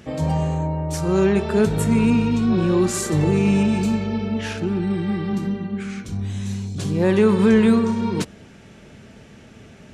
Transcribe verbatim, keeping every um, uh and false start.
Только ты не услышишь, я люблю